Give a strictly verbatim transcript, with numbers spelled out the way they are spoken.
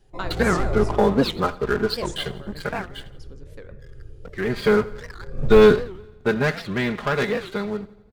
Yeah, we'll call this method or this function exception. Okay, so the the next main part, I guess, then would